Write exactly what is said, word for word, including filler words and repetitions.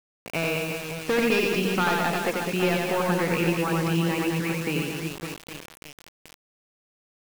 A. thirty-eight D five F six B F four eighty-one D ninety-three C.